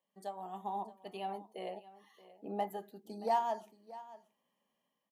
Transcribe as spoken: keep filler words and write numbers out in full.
mangiavano praticamente in mezzo a tutti gli altri.